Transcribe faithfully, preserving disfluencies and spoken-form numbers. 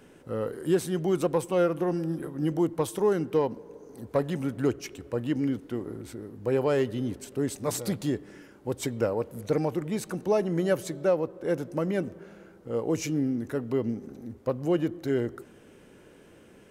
Если не будет запасной аэродром, не будет построен, то погибнут летчики, погибнет боевая единица. То есть на стыке да. вот всегда. Вот в драматургическом плане меня всегда вот этот момент очень как бы подводит